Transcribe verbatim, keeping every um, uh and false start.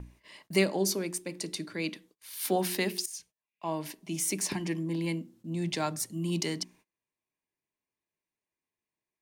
They're also expected to create four-fifths of the six hundred million new jobs needed